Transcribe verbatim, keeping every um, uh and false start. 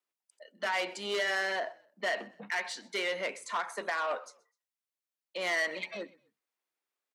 the idea that actually David Hicks talks about in his,